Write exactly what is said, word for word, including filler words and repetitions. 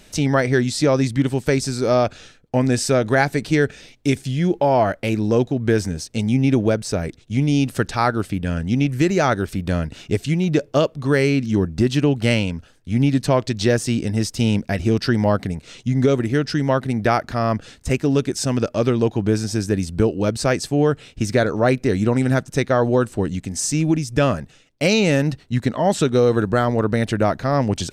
team right here. You see all these beautiful faces uh, on this uh, graphic here. If you are a local business and you need a website, you need photography done, you need videography done, if you need to upgrade your digital game, you need to talk to Jesse and his team at Heeltree Marketing. You can go over to heel tree marketing dot com, take a look at some of the other local businesses that he's built websites for. He's got it right there. You don't even have to take our word for it. You can see what he's done. And you can also go over to brown water banter dot com, which is